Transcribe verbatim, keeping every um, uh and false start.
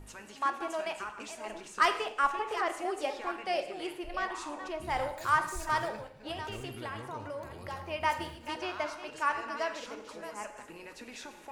మధ్యలోనే ఆపేశారు. అయితే అప్పటి వరకు ఎప్పుడైతే ఈ సినిమాను షూట్ చేశారో ఆ సినిమాను ఏటీటీ ప్లాట్ఫామ్ లో గతేడాది విజయదశమి కానుకగా విడుదల చేశారు.